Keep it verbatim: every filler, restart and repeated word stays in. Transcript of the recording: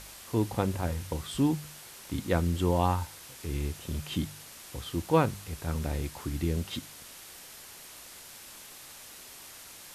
好款待牧师伫炎热的天气，牧师馆会当来开冷气。